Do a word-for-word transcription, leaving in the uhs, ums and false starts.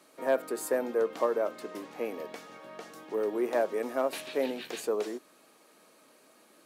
have to send their part out to be painted, where we have in-house painting facilities.